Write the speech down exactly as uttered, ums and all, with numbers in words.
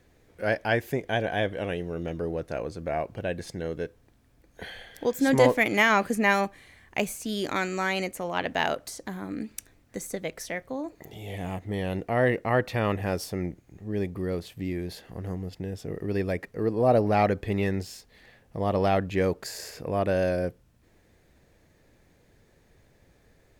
I, I think I, I don't even remember what that was about, but I just know that. Well, it's no small... different now because now I see online it's a lot about um, the civic circle. Yeah, man, our our town has some really gross views on homelessness. Really, like a lot of loud opinions, a lot of loud jokes, a lot of